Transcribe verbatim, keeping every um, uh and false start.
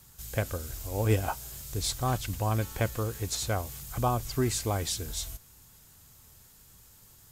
pepper. Oh yeah, the Scotch bonnet pepper itself, about three slices.